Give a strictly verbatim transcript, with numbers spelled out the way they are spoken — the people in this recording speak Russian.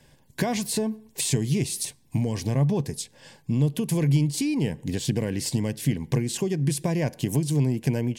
Кажется, все есть, можно работать. Но тут в Аргентине, где собирались снимать фильм, происходят беспорядки, вызванные экономической